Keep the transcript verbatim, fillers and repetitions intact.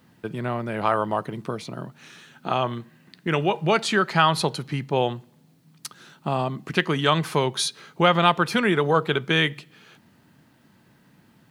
you know, and they hire a marketing person. Or, um, you know, what what's your counsel to people, um, particularly young folks, who have an opportunity to work at a big